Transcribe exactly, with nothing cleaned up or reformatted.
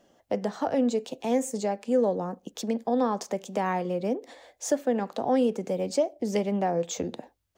ve daha önceki en sıcak yıl olan iki bin on altıdaki değerlerin sıfır nokta on yedi derece üzerinde ölçüldü.